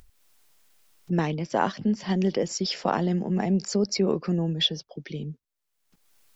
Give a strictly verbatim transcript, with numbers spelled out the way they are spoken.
Meines Erachtens handelt es sich vor allem um ein sozioökonomisches Problem.